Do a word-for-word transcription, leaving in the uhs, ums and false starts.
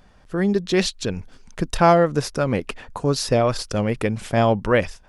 For indigestion, catarrh of the stomach, cause sour stomach and foul breath.